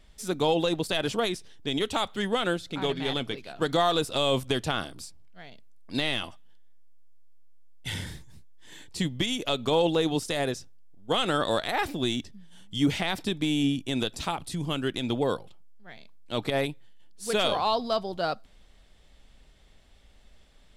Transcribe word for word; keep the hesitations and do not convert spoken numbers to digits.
this is a gold label status race, then your top three runners can go to the Olympics, go. regardless of their times. Right. Now, to be a gold label status runner or athlete, you have to be in the top two hundred in the world. Right. Okay? Which so, are all leveled up